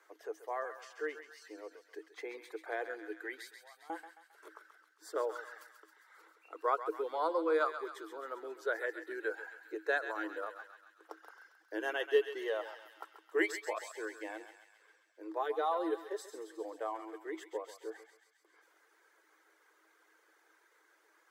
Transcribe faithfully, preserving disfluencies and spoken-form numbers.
to far extremes, you know, to, to change the pattern of the grease. So I brought the boom all the way up, which is one of the moves I had to do to get that lined up. And then I did the uh, grease buster again. And by golly, the piston was going down on the grease buster.